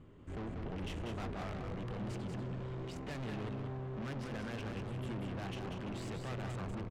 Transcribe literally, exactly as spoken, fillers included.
Faux pour les chevaux vapeurs, les promiscuités. Puis cette année-là, même si la neige aurait dû tuer les vaches, je ne réussissais pas à rassembler